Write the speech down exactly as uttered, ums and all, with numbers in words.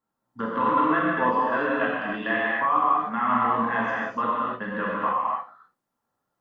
The tournament was held at Lilac Park, now known as Bud Winter Park.